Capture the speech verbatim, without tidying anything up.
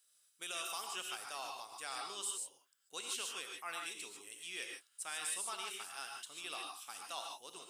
为了防止海盗绑架勒索，国际社会二零零九年一月在索马里海岸成立了海盗活动